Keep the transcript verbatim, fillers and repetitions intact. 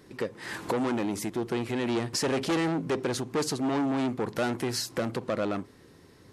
como en el Instituto de Ingeniería, se requieren de presupuestos muy muy importantes, tanto para la